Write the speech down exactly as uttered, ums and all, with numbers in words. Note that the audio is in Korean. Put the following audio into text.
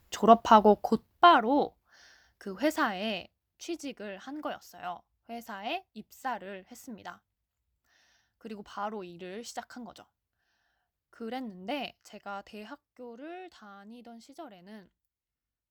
졸업하고 곧바로 그 회사에 취직을 한 거였어요. 회사에 입사를 했습니다. 그리고 바로 일을 시작한 거죠. 그랬는데 제가 대학교를 다니던 시절에는